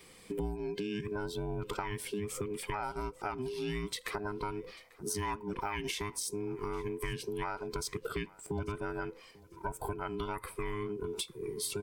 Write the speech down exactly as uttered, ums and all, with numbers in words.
die so drei, vier, fünf Jahre anhielt, kann man dann sehr gut einschätzen, in welchen Jahren das geprägt wurde, weil dann aufgrund anderer Quellen und